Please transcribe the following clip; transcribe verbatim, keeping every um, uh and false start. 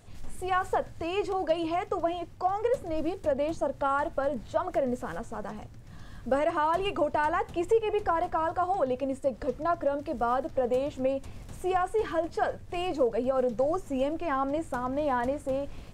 सियासत तेज हो गई है तो वहीं कांग्रेस ने भी प्रदेश सरकार पर जमकर निशाना साधा है। बहरहाल ये घोटाला किसी के भी कार्यकाल का हो, लेकिन इससे घटनाक्रम के बाद प्रदेश में सियासी हलचल तेज हो गई है और दो सीएम के आमने सामने आने से